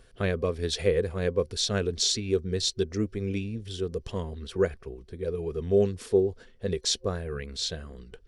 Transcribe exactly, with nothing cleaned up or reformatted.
High above his head, high above the silent sea of mist, the drooping leaves of the palms rattled together with a mournful and expiring sound.